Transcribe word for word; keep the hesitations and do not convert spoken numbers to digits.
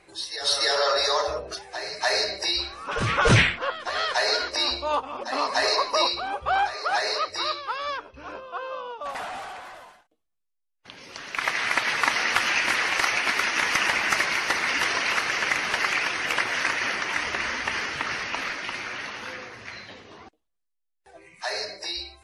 Sierra Leone, Haiti, Haiti, Haiti, Haiti. Haiti.